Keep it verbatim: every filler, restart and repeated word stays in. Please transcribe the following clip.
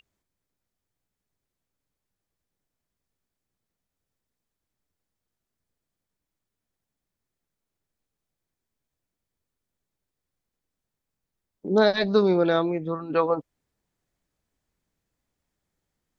না, একদমই, মানে আমি ধরুন যখন